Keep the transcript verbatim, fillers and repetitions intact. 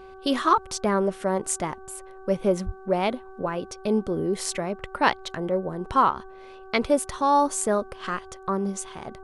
He hopped down the front steps with his red, white, and blue striped crutch under one paw and his tall silk hat on his head.